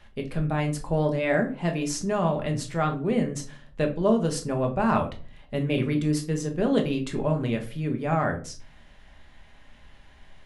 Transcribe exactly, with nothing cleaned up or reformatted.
It combines cold air, heavy snow, and strong winds that blow the snow about and may reduce visibility to only a few yards.